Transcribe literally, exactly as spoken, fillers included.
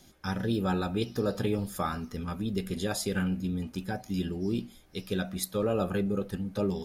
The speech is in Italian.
Arriva alla bettola trionfante, ma vide che già si erano dimenticati di lui e che la pistola l'avrebbero tenuta loro.